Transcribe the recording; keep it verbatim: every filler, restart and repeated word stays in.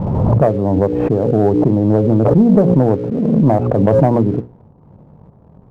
Рассказываем вообще о теме инвазивных видов. Ну вот наш как бы основной вид